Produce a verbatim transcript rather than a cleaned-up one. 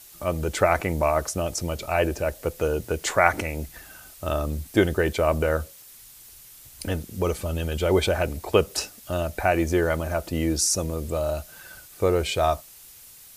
of the tracking box, not so much eye detect, but the, the tracking, um, doing a great job there. And what a fun image. I wish I hadn't clipped uh, Patty's ear. I might have to use some of uh, Photoshop